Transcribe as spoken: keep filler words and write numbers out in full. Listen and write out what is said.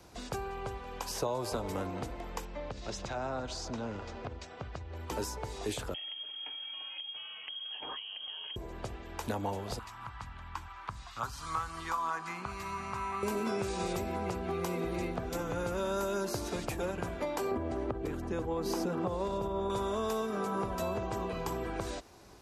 سازم من از ترس نه از عشق نمازم از من یا علی از تو کرم ریخت قصه ها